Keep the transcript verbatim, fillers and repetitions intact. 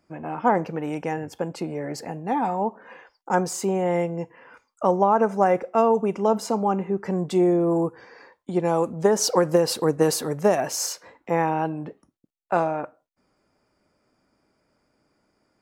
in a hiring committee again, it's been two years. And now I'm seeing a lot of like, oh, we'd love someone who can do, you know, this or this or this or this. And uh,